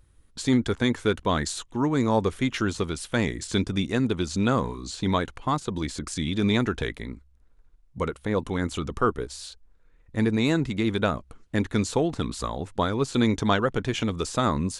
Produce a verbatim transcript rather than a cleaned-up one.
seemed to think that by screwing all the features of his face into the end of his nose he might possibly succeed in the undertaking. But it failed to answer the purpose, and in the end he gave it up, and consoled himself by listening to my repetition of the sounds